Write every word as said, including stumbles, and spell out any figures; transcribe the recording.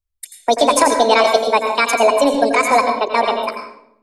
poiché da ciò dipenderà l'effettiva efficacia dell'azione di contrasto alla criminalità organizzata.